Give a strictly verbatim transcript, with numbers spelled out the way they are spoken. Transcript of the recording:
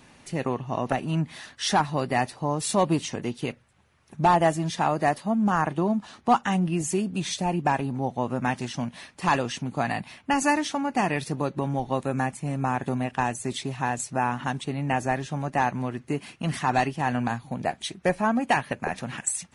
ترورها و این شهادت‌ها ثابت شده که بعد از این شهادت‌ها مردم با انگیزه بیشتری برای مقاومتشون تلاش میکنن. نظر شما در ارتباط با مقاومت مردم غزه چی هست و همچنین نظر شما در مورد این خبری که الان من خوندم چی؟ بفرمایید، در خدمتتون هستیم.